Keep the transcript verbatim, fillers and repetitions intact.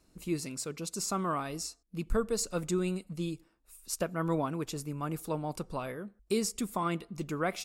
confusing. So just to summarize, the purpose of doing the step number one, which is the money flow multiplier, is to find the direction